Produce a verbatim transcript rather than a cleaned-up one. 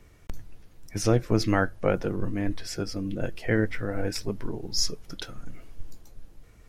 His life was marked by the romanticism that characterized liberals of the time.